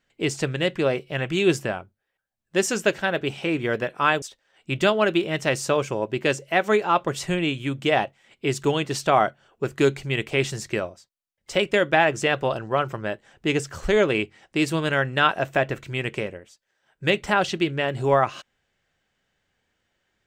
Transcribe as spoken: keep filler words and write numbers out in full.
is to manipulate and abuse them. This is the kind of behavior that I... You don't want to be antisocial because every opportunity you get is going to start with good communication skills. Take their bad example and run from it because clearly these women are not effective communicators. M G T O W should be men who are